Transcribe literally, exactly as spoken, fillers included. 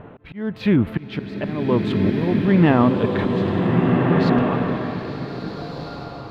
Pure two features Antelope's world-renowned acoustic